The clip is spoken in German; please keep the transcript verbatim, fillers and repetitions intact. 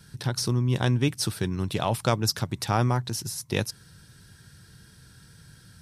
Taxonomie einen Weg zu finden. Und die Aufgabe des Kapitalmarktes ist es derzeit,